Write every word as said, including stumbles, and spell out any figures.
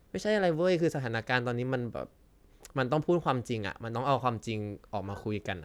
ไม่ใช่อะไรเว้ยคือสถานการณ์ตอนนี้มันแบบมันต้องพูดความจริงอ่ะมันต้องเอาความจริงออกมาคุยกัน